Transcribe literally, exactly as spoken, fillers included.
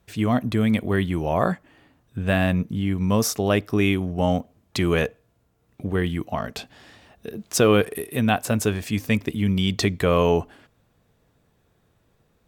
If you aren't doing it where you are, then you most likely won't do it where you aren't. So in that sense of if you think that you need to go